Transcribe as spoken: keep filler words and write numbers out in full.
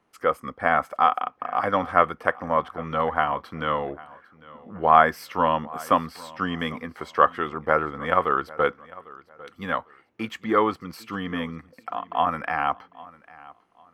discussed in the past, I, I don't have the technological know-how to know why strum, some streaming infrastructures are better than the others, but, you know, H B O has been streaming uh, on an app